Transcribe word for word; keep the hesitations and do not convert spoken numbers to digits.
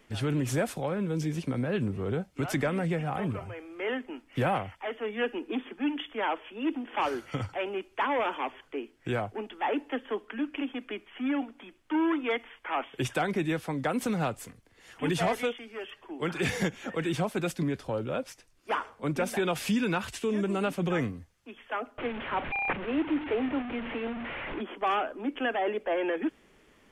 Ich würde mich sehr freuen, wenn sie sich mal melden würde. Würde ja, sie gerne mal hierher einladen. Mal melden. Ja. Also Jürgen, ich wünsche dir auf jeden Fall eine dauerhafte ja. und weiter so glückliche Beziehung, die du jetzt hast. Ich danke dir von ganzem Herzen. Und ich hoffe, und, und ich hoffe, dass du mir treu bleibst. Ja. Und dass wir noch viele Nachtstunden miteinander verbringen. Ich sagte, ich habe jede Sendung gesehen. Ich war mittlerweile bei einer Hüpf